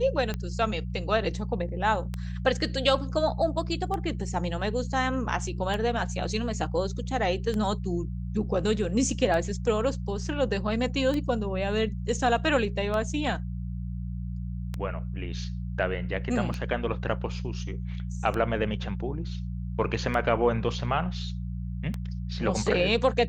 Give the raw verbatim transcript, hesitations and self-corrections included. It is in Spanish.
bueno, entonces también tengo derecho a comer helado. Pero es que tú, yo como un poquito porque pues a mí no me gusta em, así comer demasiado, sino me saco dos cucharaditas. No, tú, tú cuando yo ni siquiera a veces pruebo los postres, los dejo ahí metidos y cuando voy a ver está la perolita ahí vacía. Bueno, Liz, está bien, ya que estamos Mm, sacando los trapos sucios, háblame de mi champú, Liz. ¿Por qué se me acabó en dos semanas? ¿Mm? Si lo No compré. sé, porque